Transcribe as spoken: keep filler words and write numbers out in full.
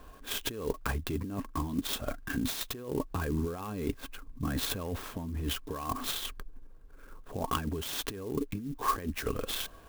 Still I did not answer, and still I writhed myself from his grasp, for I was still incredulous.